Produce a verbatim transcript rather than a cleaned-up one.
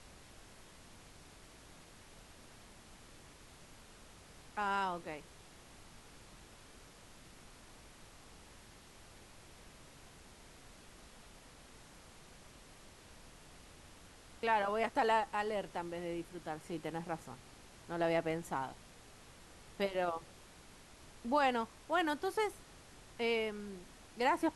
Ah, ok. Claro, voy a estar la- alerta en vez de disfrutar. Sí, tenés razón. No lo había pensado. Pero bueno, bueno, entonces, em, gracias